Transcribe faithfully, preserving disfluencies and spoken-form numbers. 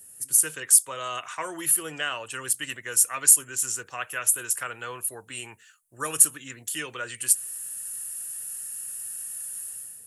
specifics, but uh, how are we feeling now, generally speaking? Because obviously this is a podcast that is kind of known for being relatively even keel, but as you just